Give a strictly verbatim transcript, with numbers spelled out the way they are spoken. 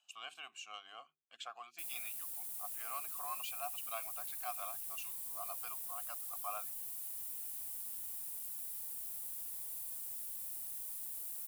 Στο δεύτερο επεισόδιο εξακολουθεί και είναι Γιούκου. Αφιερώνει χρόνο σε λάθος πράγματα ξεκάθαρα και θα σου αναφέρω παρακάτω ένα παράδειγμα.